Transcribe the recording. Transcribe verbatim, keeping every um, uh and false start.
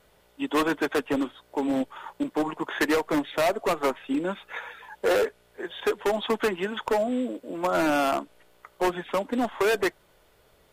de doze a dezessete anos como um público que seria alcançado com as vacinas, é, foram surpreendidos com uma posição que não foi adequada